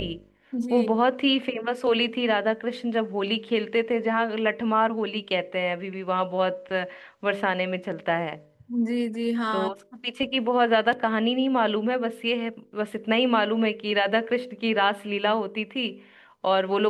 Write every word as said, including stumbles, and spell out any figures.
वो जी। बहुत ही फेमस होली थी, राधा कृष्ण जब होली खेलते थे, जहाँ लठमार होली कहते हैं, अभी भी वहां बहुत बरसाने में चलता है। जी जी तो हाँ। उसके पीछे की बहुत ज्यादा कहानी नहीं मालूम है, बस ये है, बस इतना ही मालूम है कि राधा कृष्ण की रास लीला होती थी और वो लोग